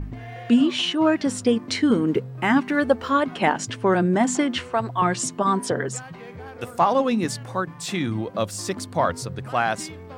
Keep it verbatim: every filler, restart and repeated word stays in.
Be sure to stay tuned after the podcast for a message from our sponsors. The following is part two of six parts of the class